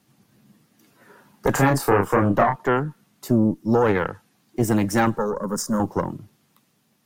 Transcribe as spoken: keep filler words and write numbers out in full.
The transfer from doctor to lawyer is an example of a snow clone.